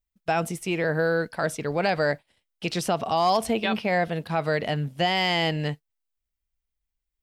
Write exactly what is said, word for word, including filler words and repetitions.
bouncy seat or her car seat or whatever. Get yourself all taken yep. care of and covered, and then